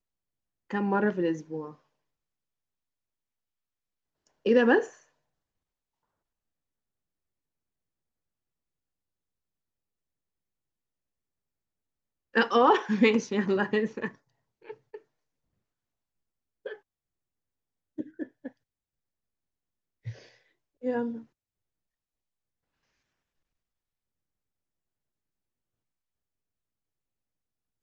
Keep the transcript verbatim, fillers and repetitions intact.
كم مرة في الأسبوع؟ ايه ده بس؟ اه آه، ماشي يلا اسأل. يلا.